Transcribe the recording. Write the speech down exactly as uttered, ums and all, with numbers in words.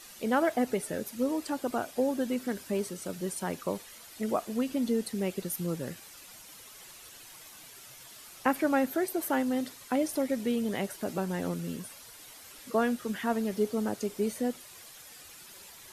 In other episodes, we will talk about all the different phases of this cycle and what we can do to make it smoother. After my first assignment, I started being an expat by my own means, going from having a diplomatic visa